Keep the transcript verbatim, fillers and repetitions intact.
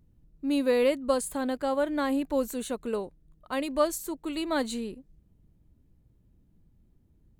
मी वेळेत बसस्थानकावर नाही पोहोचू शकलो आणि बस चुकली माझी.